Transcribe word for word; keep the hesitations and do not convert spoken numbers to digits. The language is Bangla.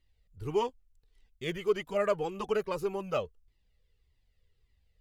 ধ্রুব, এদিক ওদিক করাটা বন্ধ করে ক্লাসে মন দাও!